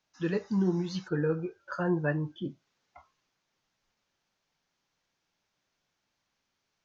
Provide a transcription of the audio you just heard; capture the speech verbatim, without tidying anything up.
de l'ethnomusicologue Tran Van Kee.